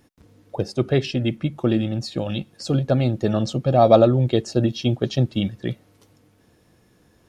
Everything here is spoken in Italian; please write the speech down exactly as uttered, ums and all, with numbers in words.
Questo pesce di piccole dimensioni solitamente non superava la lunghezza di cinque centimetri.